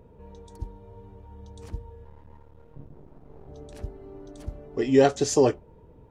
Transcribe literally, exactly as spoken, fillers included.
But you have to select